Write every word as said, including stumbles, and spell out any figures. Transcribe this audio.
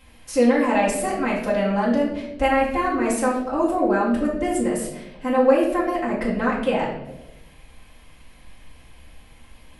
Sooner had I set my foot in London than I found myself overwhelmed with business, and away from it I could not get.